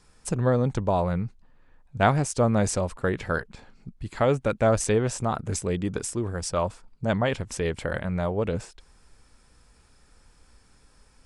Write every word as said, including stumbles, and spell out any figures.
Said Merlin to Balin, Thou hast done thyself great hurt, because that thou savest not this lady that slew herself, that might have saved her, and thou wouldest.